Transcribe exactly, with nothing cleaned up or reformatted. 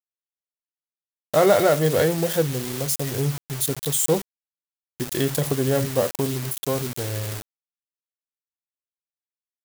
اه لا لا، بيبقى يوم واحد من مثلا ايه من ستة الصبح، بت ايه تاخد اليوم بقى كله مفطار ب-